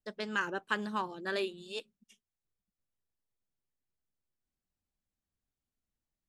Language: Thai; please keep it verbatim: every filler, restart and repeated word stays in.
จะเป็นหมาแบบพันธุ์หอนอะไรอย่างนี้